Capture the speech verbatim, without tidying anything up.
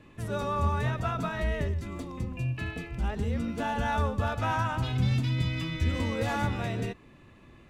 So ya baba yetu alimdharau baba juu ya maele